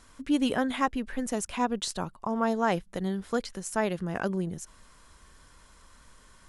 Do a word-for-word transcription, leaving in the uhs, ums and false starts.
Be the unhappy Princess Cabbage Stalk all my life than inflict the sight of my ugliness